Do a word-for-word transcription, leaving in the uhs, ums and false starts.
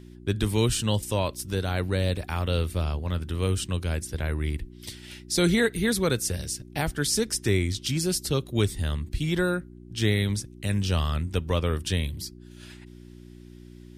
the devotional thoughts that I read out of uh, one of the devotional guides that I read. So here, here's what it says. After six days, Jesus took with him Peter, James, and John, the brother of James.